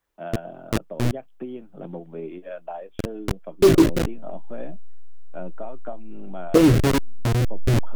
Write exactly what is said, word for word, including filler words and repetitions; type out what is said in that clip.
à, Tổ Giác Tiên là một vị đại sư Phật giáo nổi tiếng ở Huế, à, có công mà phục